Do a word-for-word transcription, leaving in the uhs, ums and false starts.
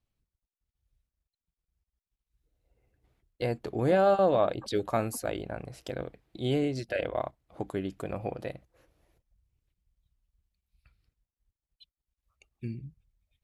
えっと、親は一応関西なんですけど、家自体は北陸の方で。うん。